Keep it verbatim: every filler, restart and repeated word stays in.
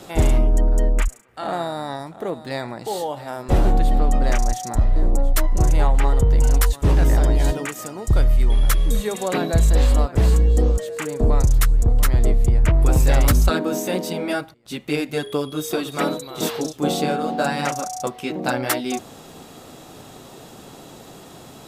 Hein? Ah, problemas. Porra, mano. Muitos problemas, mano. No real, mano, tem muitos problemas. Essa merda você nunca viu, mano. Um dia eu vou largar essas drogas, por enquanto, que me alivia. Você não sabe o sentimento de perder todos os seus manos. Desculpa, o cheiro da erva é o que tá me aliviando.